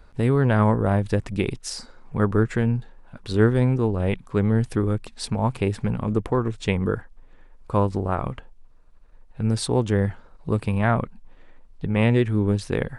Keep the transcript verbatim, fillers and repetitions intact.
They were now arrived at the gates, where Bertrand, observing the light glimmer through a small casement of the portal chamber, called aloud, and the soldier, looking out, demanded who was there.